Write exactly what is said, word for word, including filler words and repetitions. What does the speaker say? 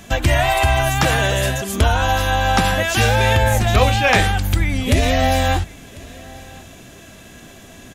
I guess that's my church. No shame. Yeah.